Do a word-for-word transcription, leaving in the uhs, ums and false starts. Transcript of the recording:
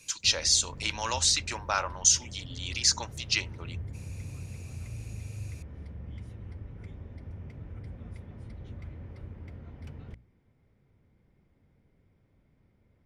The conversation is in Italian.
successo e i Molossi piombarono sugli Illiri sconfiggendoli.